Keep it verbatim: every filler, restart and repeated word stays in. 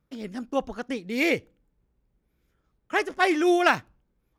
เห็นทำตัวปกติดีใครจะไปรู้ล่ะ